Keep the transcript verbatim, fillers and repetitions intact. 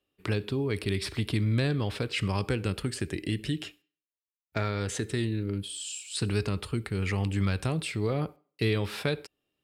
plateau et qu'elle expliquait même, en fait, je me rappelle d'un truc, c'était épique. Euh, c'était une... Ça devait être un truc genre du matin, tu vois. Et en fait,